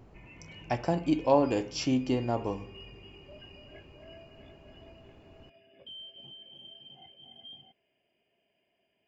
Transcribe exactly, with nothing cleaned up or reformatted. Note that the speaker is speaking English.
I can't eat All The Chigenabe